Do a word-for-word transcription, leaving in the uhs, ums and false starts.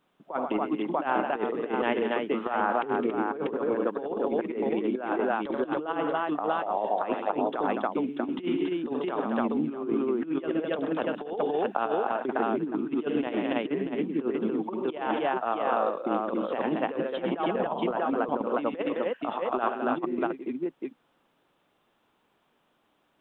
quan điểm của chúng ta về vấn đề này này và đề nghị với hội đồng thành phố cũng đề nghị là là trong tương lai họ phải tôn trọng trọng trọng tôn trọng trọng người cư dân trong thành phố à những cư dân này này đến này từ nhiều quốc gia cộng sản đã chiếm đóng chiếm đóng là cộng đồng hết hoặc là là là